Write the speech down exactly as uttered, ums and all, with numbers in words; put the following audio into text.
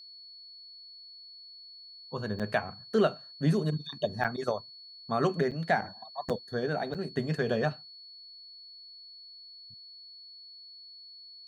Ô, thời điểm này cả tức là ví dụ như anh cảnh hàng đi rồi, mà lúc đến cả nó nộp thuế là anh vẫn bị tính cái thuế đấy à?